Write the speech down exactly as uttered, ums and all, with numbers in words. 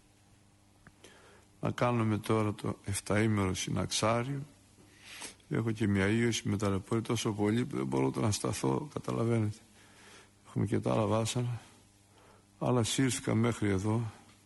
Να κάνουμε τώρα το εφταήμερο συναξάριο. Έχω και μια ίωση με ταλαιπωρεί τόσο πολύ που δεν μπορώ να σταθώ, καταλαβαίνετε. Έχουμε και τα άλλα βάσανα. Αλλά σύρθηκα μέχρι εδώ